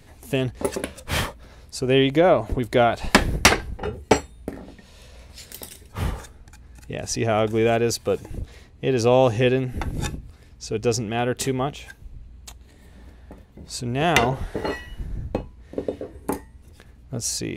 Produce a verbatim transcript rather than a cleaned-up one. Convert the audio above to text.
thin. So there you go. We've got, yeah, see how ugly that is, but it is all hidden, so it doesn't matter too much. So now, let's see.